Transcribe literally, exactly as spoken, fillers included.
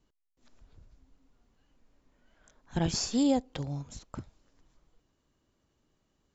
россия томск